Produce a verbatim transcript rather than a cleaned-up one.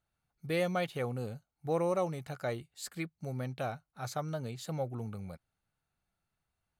बे मायथाइयावनो बर रावनि थाखाय स्क्रिप्ट मुभमेन्टआ आसाम नाङै सोमावग्लुंदोंमोन।